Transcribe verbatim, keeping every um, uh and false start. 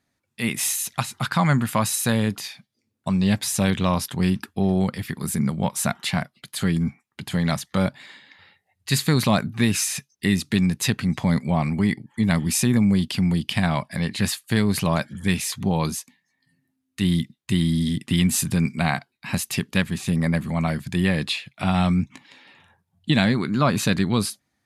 it's I, I can't remember if I said on the episode last week or if it was in the WhatsApp chat between between us, but it just feels like this has been the tipping point one. We, you know, we see them week in, week out, and it just feels like this was the the the incident that has tipped everything and everyone over the edge. Um, you know, it, like you said, it was